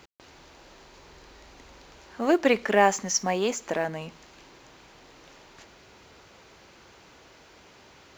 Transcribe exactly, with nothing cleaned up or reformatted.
Вы прекрасны с моей стороны.